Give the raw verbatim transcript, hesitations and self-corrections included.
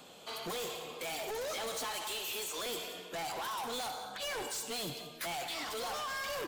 Wait, that, that will try to get his lick back. Wow, pull up, spin, back, pull up,